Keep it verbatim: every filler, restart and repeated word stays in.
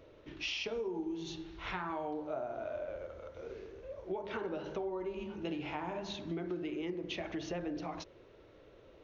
shows how uh, what kind of authority that he has. Remember, the end of chapter seven talks